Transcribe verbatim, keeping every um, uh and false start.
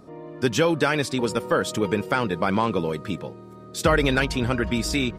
The Zhou dynasty was the first to have been founded by Mongoloid people. Starting in nineteen hundred B C,